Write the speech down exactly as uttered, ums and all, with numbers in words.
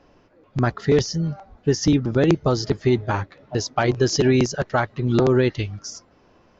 "MacPherson" received very positive feedback, despite the series attracting low ratings.